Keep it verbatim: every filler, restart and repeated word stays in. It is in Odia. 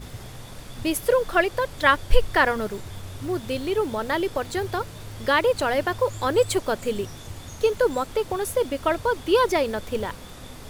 ବିଶୃଙ୍ଖଳିତ ଟ୍ରାଫିକ୍ କାରଣରୁ ମୁଁ ଦିଲ୍ଲୀରୁ ମନାଲି ପର୍ଯ୍ୟନ୍ତ ଗାଡ଼ି ଚଳାଇବାକୁ ଅନିଚ୍ଛୁକ ଥିଲି, କିନ୍ତୁ ମୋତେ କୌଣସି ବିକଳ୍ପ ଦିଆଯାଇନଥିଲା।